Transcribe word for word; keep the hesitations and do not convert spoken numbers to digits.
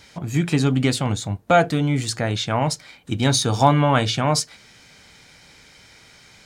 Vu que les obligations ne sont pas tenues jusqu'à échéance, eh bien ce rendement à échéance